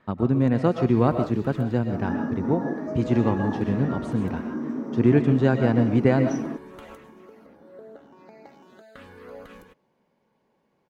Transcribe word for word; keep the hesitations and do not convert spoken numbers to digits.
모든 면에서 주류와 비주류가 존재합니다. 그리고 비주류가 없는 주류는 없습니다. 주류를 존재하게 하는 위대한